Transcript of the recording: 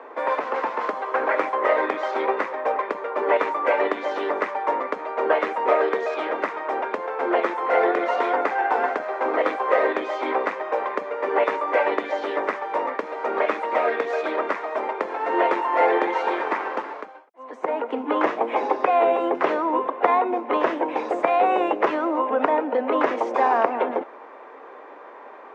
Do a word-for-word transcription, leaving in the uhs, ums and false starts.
Say you remember me this time.